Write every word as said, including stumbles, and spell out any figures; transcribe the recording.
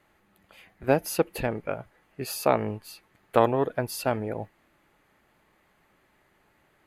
That September, his sons, Donald and Samuel.